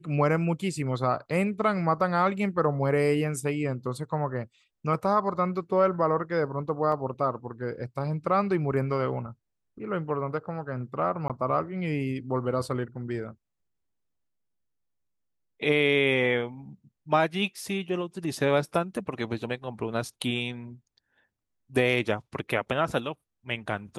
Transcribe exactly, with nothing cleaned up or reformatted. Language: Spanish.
mueren muchísimo, o sea, entran, matan a alguien, pero muere ella enseguida, entonces como que no estás aportando todo el valor que de pronto puede aportar, porque estás entrando y muriendo de una. Y lo importante es como que entrar, matar a alguien y volver a salir con vida. Eh, Magic sí, yo lo utilicé bastante porque pues yo me compré una skin de ella, porque apenas salió, me encantó.